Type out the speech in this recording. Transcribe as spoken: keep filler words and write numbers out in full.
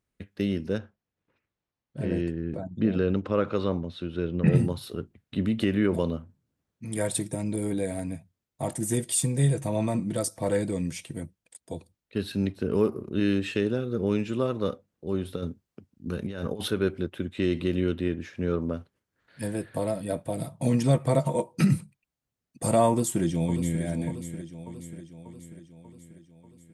değil de Evet, eee, bence de. birilerinin para kazanması üzerine olması gibi geliyor bana. Gerçekten de öyle yani. Artık zevk için değil de tamamen biraz paraya dönmüş gibi futbol. Kesinlikle o eee, şeyler de oyuncular da o yüzden ben- yani o sebeple Türkiye'ye geliyor diye düşünüyorum ben. Evet, para ya para. Oyuncular para o- para aldığı sürece oynuyor yani.